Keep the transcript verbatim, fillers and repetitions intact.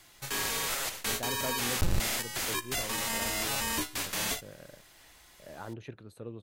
انت عارف بقى بالنسبه لعرض التصدير او عنده شركه استيراد